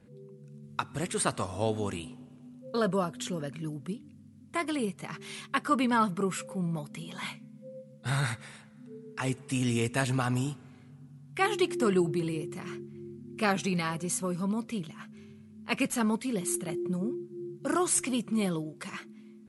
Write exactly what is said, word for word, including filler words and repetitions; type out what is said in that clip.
A prečo sa to hovorí? Lebo ak človek ľúbi, tak lieta, ako by mal v brúšku motýle. Aj ty lietaš, mami? Každý, kto ľúbi, lieta. Každý nájde svojho motýľa. A keď sa motýle stretnú, rozkvitne lúka.